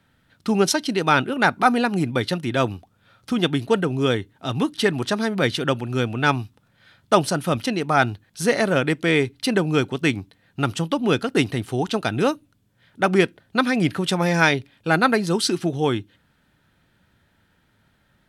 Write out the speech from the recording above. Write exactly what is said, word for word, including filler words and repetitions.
Thu ngân sách trên địa bàn ước đạt ba mươi lăm nghìn bảy trăm tỷ đồng, thu nhập bình quân đầu người ở mức trên một trăm hai mươi bảy triệu đồng một người một năm. Tổng sản phẩm trên địa bàn giê rờ đê pê trên đầu người của tỉnh nằm trong top mười các tỉnh, thành phố trong cả nước. Đặc biệt, năm hai nghìn không trăm hai mươi hai là năm đánh dấu sự phục hồi